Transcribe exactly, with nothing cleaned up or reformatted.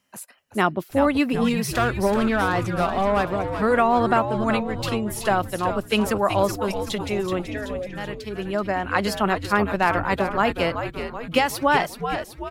Now, before you you start rolling your eyes and go, oh, I've heard all about the morning routine stuff and all the things that we're all supposed to do and meditating, yoga, and I just don't have time for that or I don't like it. Guess what?